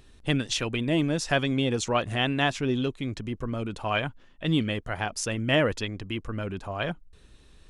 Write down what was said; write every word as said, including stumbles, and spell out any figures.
him that shall be nameless, having me at his right hand, naturally looking to be promoted higher, and you may perhaps say meriting to be promoted higher.